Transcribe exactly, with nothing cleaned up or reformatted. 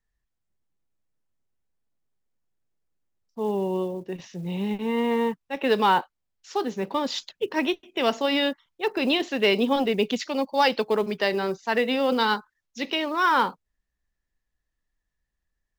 そうですね。だけど、まあ、そうですね、この首都に限ってはそういう、よくニュースで日本でメキシコの怖いところみたいなんされるような事件は